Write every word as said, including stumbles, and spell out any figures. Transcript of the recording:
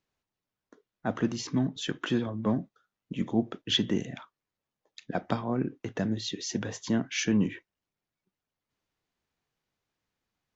(Applaudissements sur plusieurs bancs du groupe G D R.) La parole est à Monsieur Sébastien Chenu.